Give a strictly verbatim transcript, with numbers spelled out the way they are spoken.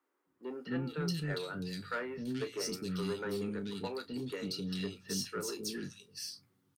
Nintendo parents praised the game for remaining a quality game since its release.